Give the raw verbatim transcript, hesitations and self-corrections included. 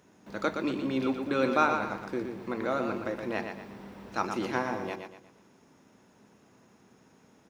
แต่ก็มีมีลุกเดินบ้างนะครับคือมันก็เหมือนไปแผนกสามสี่ห้าอย่างเงี้ย